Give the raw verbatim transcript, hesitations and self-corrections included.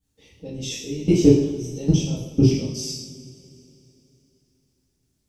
der die schwedische Präsidentschaft beschloss.